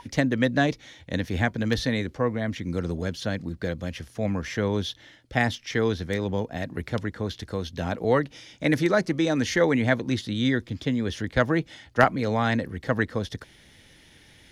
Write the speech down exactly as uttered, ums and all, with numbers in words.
ten to midnight. And if you happen to miss any of the programs, you can go to the website. We've got a bunch of former shows, past shows available at recovery coast to coast dot org. And if you'd like to be on the show and you have at least a year continuous recovery, drop me a line at recovery coast to coast.